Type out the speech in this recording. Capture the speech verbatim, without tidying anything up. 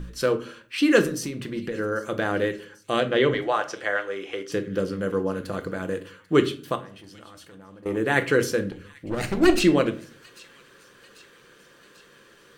So she doesn't seem to be bitter about it. Uh, Naomi Watts apparently hates it and doesn't ever want to talk about it, which, fine, she's an Oscar-nominated actress, and when she wanted...